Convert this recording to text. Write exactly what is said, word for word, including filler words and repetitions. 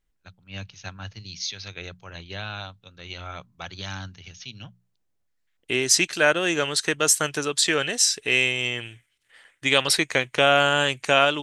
la comida quizá más deliciosa que haya por allá, donde haya variantes y así, ¿no? Eh, sí, claro, digamos que hay bastantes opciones. em, digamos que ca- cada, en cada